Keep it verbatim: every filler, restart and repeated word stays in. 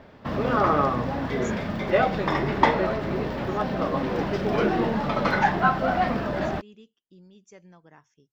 그냥 대학생 좀 하시다가 Estíric i mig etnogràfic.